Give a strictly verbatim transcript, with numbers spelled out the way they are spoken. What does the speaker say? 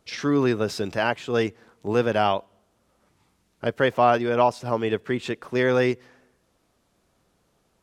truly listen, to actually live it out. I pray, Father, you would also help me to preach it clearly